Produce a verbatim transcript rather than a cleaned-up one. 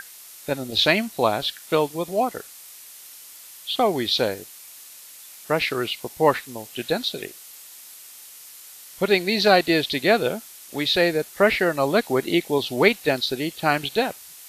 than in the same flask filled with water. So we say, pressure is proportional to density. Putting these ideas together, we say that pressure in a liquid equals weight density times depth.